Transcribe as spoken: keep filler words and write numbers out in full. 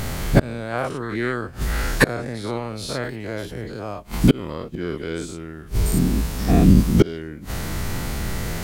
And after a year, I can go in and say you guys pick it up. No, you guys are there.